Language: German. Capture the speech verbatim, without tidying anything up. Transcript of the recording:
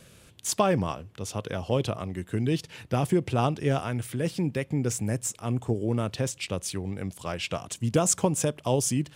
Zweimal, das hat er heute angekündigt. Dafür plant er ein flächendeckendes Netz an Corona-Teststationen im Freistaat. Wie das Konzept aussieht,